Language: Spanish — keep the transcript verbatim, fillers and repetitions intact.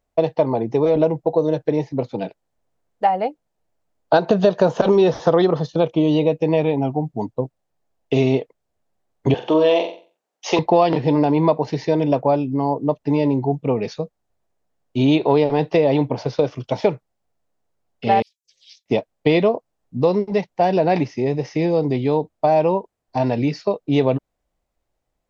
van a estar mal y te voy a hablar un poco de una experiencia personal. Dale. Antes de alcanzar mi desarrollo profesional que yo llegué a tener en algún punto, eh, yo estuve cinco años en una misma posición en la cual no, no obtenía ningún progreso y obviamente hay un proceso de frustración. Eh, Claro. ya, pero, ¿dónde está el análisis? Es decir, donde yo paro, analizo y evalúo